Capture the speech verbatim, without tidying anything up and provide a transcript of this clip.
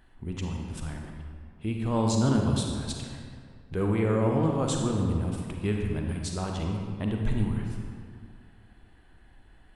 rejoined the fireman. He calls none of us master, though we are all of us willing enough to give him a night's lodging and a pennyworth.